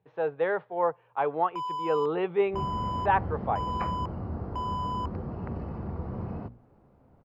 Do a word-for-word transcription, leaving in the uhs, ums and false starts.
It says, therefore, I want you to be a living sacrifice.